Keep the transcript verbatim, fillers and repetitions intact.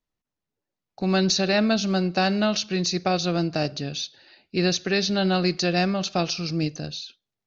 Començarem esmentant-ne els principals avantatges, i després n'analitzarem els falsos mites.